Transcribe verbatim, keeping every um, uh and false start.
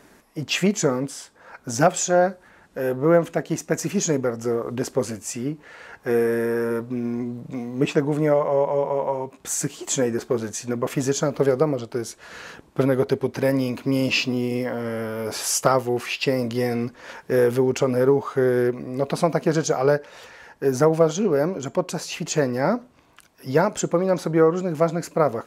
I ćwicząc zawsze byłem w takiej specyficznej bardzo dyspozycji. Myślę głównie o, o, o, o psychicznej dyspozycji, no bo fizyczna to wiadomo, że to jest pewnego typu trening mięśni, stawów, ścięgien, wyuczone ruchy, no to są takie rzeczy, ale zauważyłem, że podczas ćwiczenia ja przypominam sobie o różnych ważnych sprawach,